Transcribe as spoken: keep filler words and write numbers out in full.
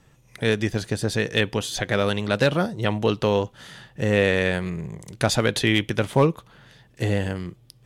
Eh, dices que ese, eh, pues se ha quedado en Inglaterra y han vuelto eh, Cassavetes y Peter Falk. Eh,